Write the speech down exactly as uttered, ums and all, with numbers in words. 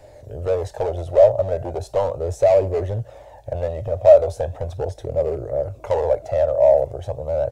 various colors as well. I'm going to do the stone, the Sally version, and then you can apply those same principles to another uh, color like tan or olive or something like that.